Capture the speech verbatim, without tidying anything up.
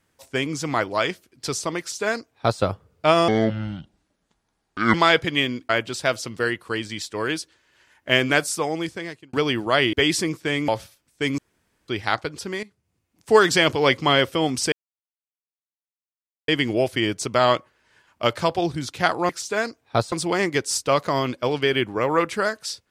things in my life to some extent. How so? Um, in my opinion, I just have some very crazy stories, and that's the only thing I can really write, basing things off things that actually happened to me. For example, like my film Saving Wolfie, it's about a couple whose cat runs extent runs away and gets stuck on elevated railroad tracks.